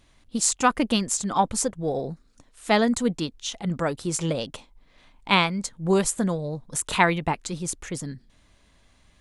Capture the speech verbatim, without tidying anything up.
He struck against an opposite wall, fell into a ditch and broke his leg, and, worse than all, was carried back to his prison.